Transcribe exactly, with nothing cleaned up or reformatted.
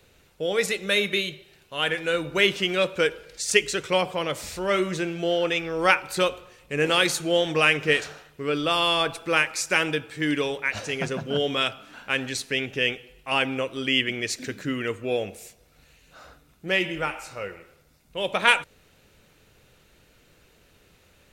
Or is it maybe, I don't know, waking up at six o'clock on a frozen morning, wrapped up in a nice warm blanket, with a large black standard poodle acting as a warmer, and just thinking, I'm not leaving this cocoon of warmth. Maybe that's home. Or perhaps